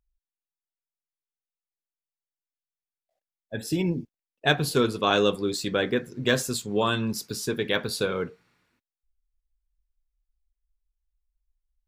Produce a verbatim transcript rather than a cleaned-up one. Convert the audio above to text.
I've seen episodes of I Love Lucy, but I get, guess this one specific episode.